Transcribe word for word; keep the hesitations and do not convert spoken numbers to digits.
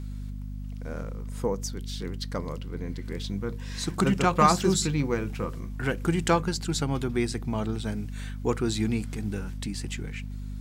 uh, thoughts which which come out of an integration. But so could you talk us through? The path is pretty well trodden. Right. Could you talk us through some of the basic models and what was unique in the tea situation?